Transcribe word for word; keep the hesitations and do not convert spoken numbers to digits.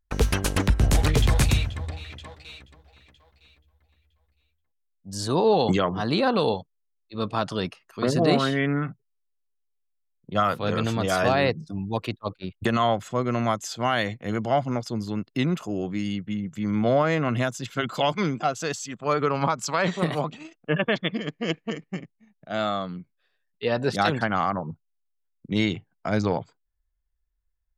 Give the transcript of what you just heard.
So, ja. Hallihallo, lieber Patrick, grüße Moin. dich. Ja, Folge äh, Nummer ja, zwei zum Walkie-Talkie. Genau, Folge Nummer zwei. Ey, wir brauchen noch so, so ein Intro wie, wie, wie Moin und herzlich willkommen. Das ist die Folge Nummer zwei von Walkie. ähm, ja, das ja, stimmt. Keine Ahnung. Nee, also,